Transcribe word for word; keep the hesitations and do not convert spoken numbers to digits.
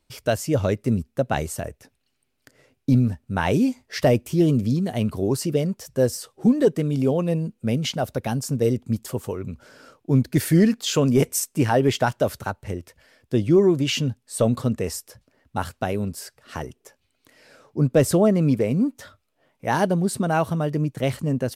dass ihr heute mit dabei seid. Im Mai steigt hier in Wien ein Großevent, das hunderte Millionen Menschen auf der ganzen Welt mitverfolgen und gefühlt schon jetzt die halbe Stadt auf Trab hält. Der Eurovision Song Contest macht bei uns Halt. Und bei so einem Event, ja, da muss man auch einmal damit rechnen, dass